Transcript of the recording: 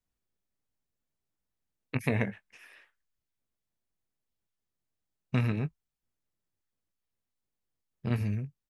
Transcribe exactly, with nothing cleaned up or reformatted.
Ujú, ujú.